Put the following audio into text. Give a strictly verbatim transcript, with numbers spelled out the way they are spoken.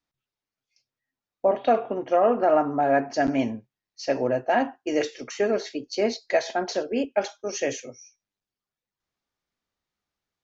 Porta el control de l'emmagatzemament, seguretat i destrucció dels fitxers que es fan servir als processos.